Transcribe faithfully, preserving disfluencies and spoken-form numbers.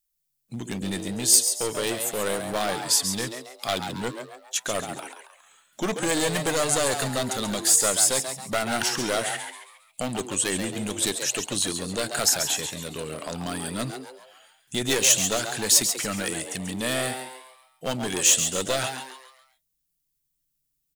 Bugün dinlediğimiz Away for a While isimli albümü çıkardılar. Grup üyelerini biraz daha yakından tanımak istersek, Bernhard Schuller on dokuz Eylül bin dokuz yüz yetmiş dokuz yılında Kassel şehrinde doğuyor Almanya'nın. yedi yaşında klasik piyano eğitimine, on bir yaşında da